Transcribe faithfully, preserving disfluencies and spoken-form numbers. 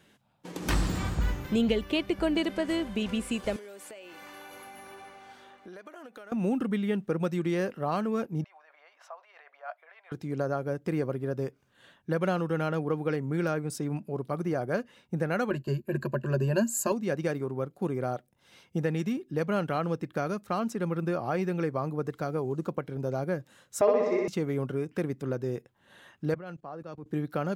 நீங்கள் கேட்டுக்கொண்டிருப்பது பிபிசி தமிழோசை. லெபனானுக்கான மூன்று பில்லியன் பெறுமதியுடைய ராணுவ நிதி உதவியை சவுதி அரேபியா இடைநிறுத்தியுள்ளதாக தெரிய வருகிறது. லெபனானுடனான உறவுகளை மீளாய்வு செய்யும் ஒரு பகுதியாக இந்த நடவடிக்கை எடுக்கப்பட்டுள்ளது என சவுதி அதிகாரி ஒருவர் கூறுகிறார். இந்த நிதி லெபனான் ராணுவத்திற்காக பிரான்சிடமிருந்து ஆயுதங்களை வாங்குவதற்காக ஒதுக்கப்பட்டிருந்ததாக சவுதி செய்தி சேவை ஒன்று தெரிவித்துள்ளது. லெபனான் பாதுகாப்பு பிரிவுக்கான